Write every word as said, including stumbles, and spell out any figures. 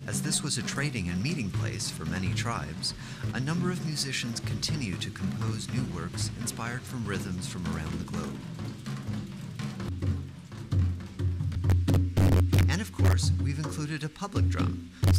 As this was a trading and meeting place for many tribes, a number of musicians continue to compose new works inspired from rhythms from around the globe. And of course, we've included a public drum,